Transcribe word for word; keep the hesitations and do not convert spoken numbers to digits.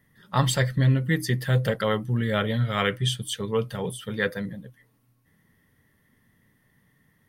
ამ საქმიანობით ძირითადად დაკავებული არიან ღარიბი, სოციალურად დაუცველი ადამიანები.